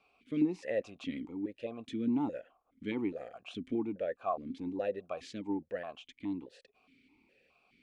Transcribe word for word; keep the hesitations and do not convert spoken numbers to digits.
From this antechamber we came into another, very large, supported by columns and lighted by several branched candlesticks.